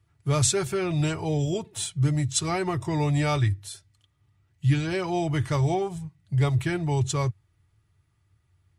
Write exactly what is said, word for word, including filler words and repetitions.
והספר נאורות במצרים הקולוניאלית. יראה אור בקרוב, גם כן בהוצאת